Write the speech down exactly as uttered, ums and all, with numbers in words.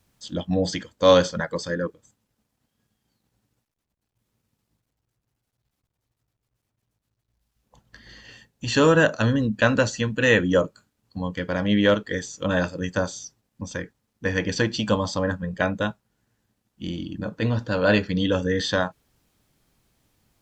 los músicos, todo es una cosa de locos. Y yo ahora, a mí me encanta siempre Björk. Como que para mí Björk es una de las artistas, no sé, desde que soy chico más o menos me encanta. Y no, tengo hasta varios vinilos de ella.